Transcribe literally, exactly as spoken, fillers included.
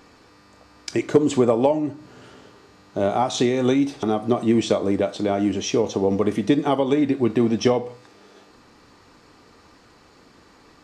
It comes with a long uh, R C A lead, and I've not used that lead actually, I use a shorter one, but if you didn't have a lead it would do the job.